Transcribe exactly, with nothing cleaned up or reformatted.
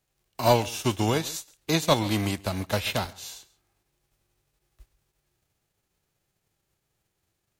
Al sud-oest és el límit amb Queixàs.